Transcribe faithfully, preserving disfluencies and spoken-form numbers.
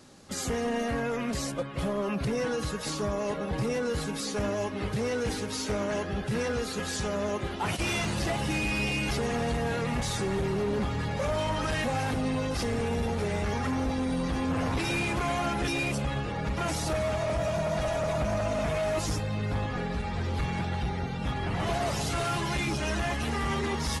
Sands upon pillars of salt and pillars of salt and pillars of salt and pillars of salt. I hear Jackie dancing over while singing. Memories, my souls. For some reason I can't